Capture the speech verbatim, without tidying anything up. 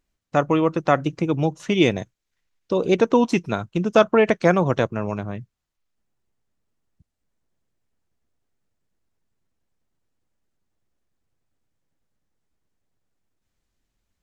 তার পরিবর্তে তার দিক থেকে মুখ ফিরিয়ে নেয়। তো এটা তো উচিত না, কিন্তু তারপরে এটা কেন ঘটে আপনার মনে হয়?